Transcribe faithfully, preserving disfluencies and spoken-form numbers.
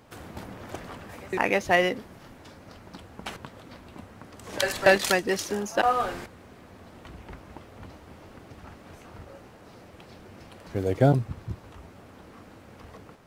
I guess I didn't judge my distance though. Here they come.